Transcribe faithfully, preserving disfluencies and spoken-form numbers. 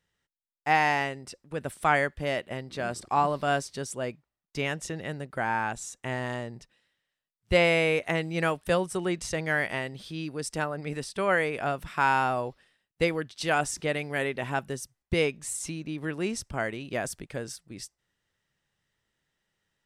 and with a fire pit and just all of us just like dancing in the grass. And they, and, you know, Phil's the lead singer, and he was telling me the story of how they were just getting ready to have this big C D release party. Yes, because we